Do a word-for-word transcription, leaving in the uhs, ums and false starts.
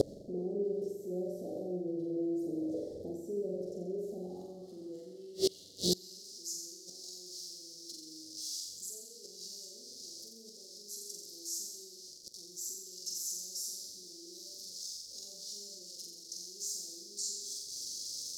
maoni ya kisiasa au nyinginezo, asili ya kitaifa au kijamii.